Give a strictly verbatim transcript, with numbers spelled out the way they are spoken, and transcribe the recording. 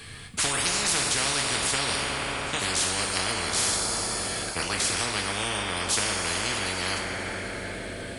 For he's a jolly good fellow, is what I was at least humming along on Saturday evening.